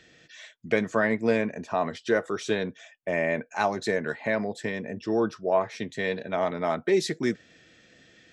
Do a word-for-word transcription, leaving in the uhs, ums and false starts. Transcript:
Ben Franklin and Thomas Jefferson and Alexander Hamilton and George Washington and on and on. Basically,